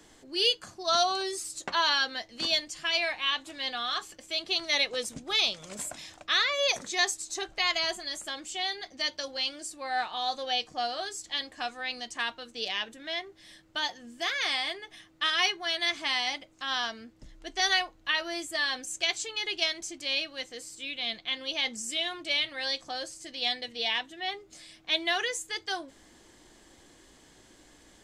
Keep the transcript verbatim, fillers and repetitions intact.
We closed um, the entire abdomen off, thinking that it was wings. I just took that as an assumption that the wings were all the way closed and covering the top of the abdomen. But then I went ahead, um, but then I, I was um, sketching it again today with a student, and we had zoomed in really close to the end of the abdomen, and noticed that the